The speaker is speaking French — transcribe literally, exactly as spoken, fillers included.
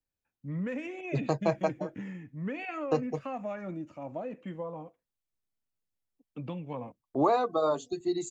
Mais, mais euh, on y travaille, on y travaille, et puis voilà. Donc voilà. Ouais, bah, je te félicite.